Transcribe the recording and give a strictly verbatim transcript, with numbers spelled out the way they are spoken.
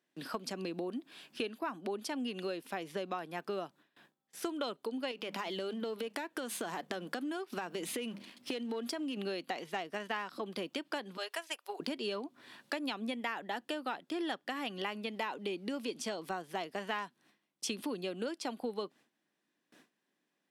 hai nghìn không trăm mười bốn, khiến khoảng bốn trăm nghìn người phải rời bỏ nhà cửa. Xung đột cũng gây thiệt hại lớn đối với các cơ sở hạ tầng cấp nước và vệ sinh, khiến bốn trăm nghìn người tại dải Gaza không thể tiếp cận với các dịch vụ thiết yếu. Các nhóm nhân đạo đã kêu gọi thiết lập các hành lang nhân đạo để đưa viện trợ vào dải Gaza. Chính phủ nhiều nước trong khu vực